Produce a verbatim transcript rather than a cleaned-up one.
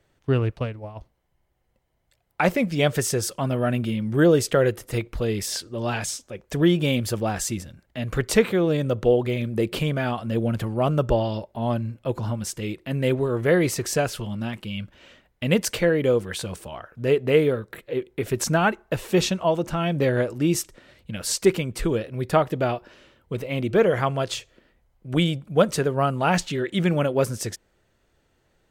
really played well. I think the emphasis on the running game really started to take place the last like three games of last season. And particularly in the bowl game, they came out and they wanted to run the ball on Oklahoma State, and they were very successful in that game. And it's carried over so far. They they are, if it's not efficient all the time, they're at least, you know, sticking to it. And we talked about with Andy Bitter how much we went to the run last year, even when it wasn't successful.